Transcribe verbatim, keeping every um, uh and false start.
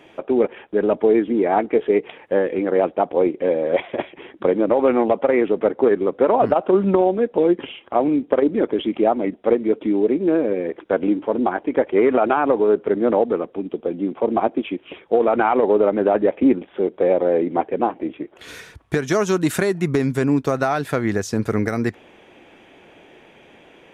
della poesia, anche se eh, in realtà poi eh, il premio Nobel non l'ha preso per quello, però ha dato il nome poi a un premio che si chiama il premio Turing eh, per l'informatica, che è l'analogo del premio Nobel appunto per gli informatici, o l'analogo della medaglia Fields per eh, i matematici. Pier Giorgio Di Freddi, benvenuto ad Alphaville, è sempre un grande